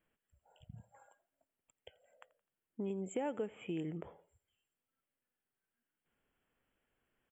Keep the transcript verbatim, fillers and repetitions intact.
ниндзяго фильм